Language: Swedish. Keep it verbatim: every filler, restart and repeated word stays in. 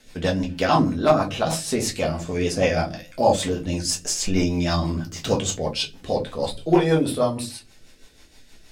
Den gamla, klassiska, får vi säga, avslutningsslingan till Totosports podcast. Olle Ljungströms